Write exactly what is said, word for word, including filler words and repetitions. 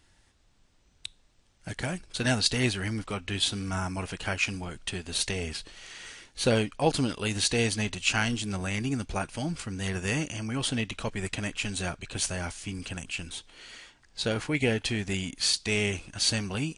Okay, so now the stairs are in, we've got to do some uh, modification work to the stairs. So ultimately the stairs need to change in the landing and the platform from there to there, and we also need to copy the connections out because they are fin connections. So if we go to the stair assembly